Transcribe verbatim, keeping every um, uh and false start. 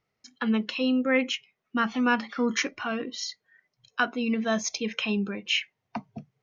and the Cambridge Mathematical Tripos at the University of Cambridge.